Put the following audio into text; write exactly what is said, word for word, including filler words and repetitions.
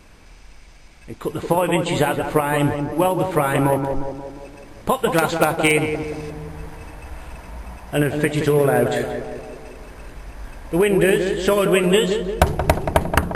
I cut the five inches out of the frame, weld the frame up, pop the glass back in, and then fit it all out. The windows, side windows,